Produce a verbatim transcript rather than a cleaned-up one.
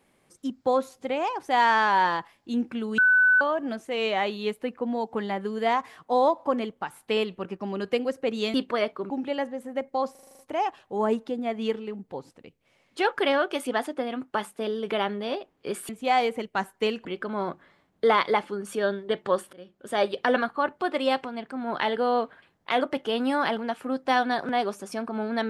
Y postre, o sea, incluido, no sé, ahí estoy como con la duda, o con el pastel, porque como no tengo Sí experiencia, puede cumplir. ¿cumple las veces de postre o hay que añadirle un postre? Yo creo que si vas a tener un pastel grande, es sí Esencia es el pastel. cumplir como la, la función de postre. O sea, yo a lo mejor podría poner como algo, algo pequeño, alguna fruta, una, una degustación, como una